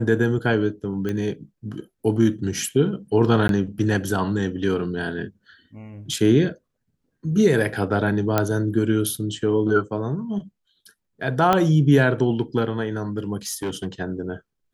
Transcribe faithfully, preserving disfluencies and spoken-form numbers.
dedemi kaybettim. Beni o büyütmüştü. Oradan hani bir nebze anlayabiliyorum yani Hmm. şeyi. Bir yere kadar hani bazen görüyorsun şey oluyor falan ama ya daha iyi bir yerde olduklarına inandırmak istiyorsun kendine.